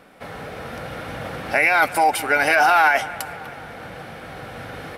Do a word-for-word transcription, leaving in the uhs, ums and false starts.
Hang on, folks, we're going to hit high.